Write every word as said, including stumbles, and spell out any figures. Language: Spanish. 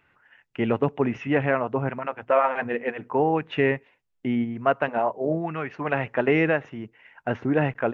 que los dos policías eran los dos hermanos que estaban en el, en el coche y matan a uno y suben las escaleras y al subir las escaleras